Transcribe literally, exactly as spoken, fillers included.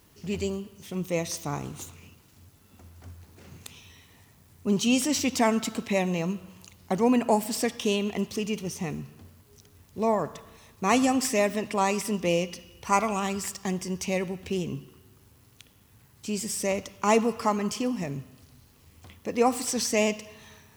Reading from verse five. When Jesus returned to Capernaum, a Roman officer came and pleaded with him, "Lord, my young servant lies in bed, paralyzed and in terrible pain." Jesus said, "I will come and heal him." But the officer said,